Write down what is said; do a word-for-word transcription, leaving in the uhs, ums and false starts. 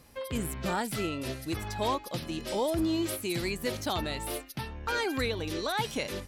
is buzzing with talk of the all-new series of Thomas. I really like it.